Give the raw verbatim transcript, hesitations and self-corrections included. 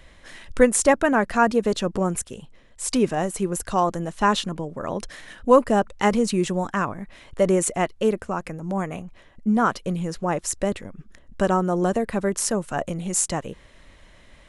Prince Stepan Arkadyevich Oblonsky, Steva as he was called in the fashionable world, woke up at his usual hour, that is, at eight o'clock in the morning, not in his wife's bedroom, but on the leather-covered sofa in his study.